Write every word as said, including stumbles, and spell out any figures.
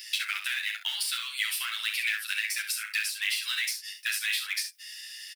about that. And also, you'll find a link in there for the next episode of Destination Linux. Destination Linux.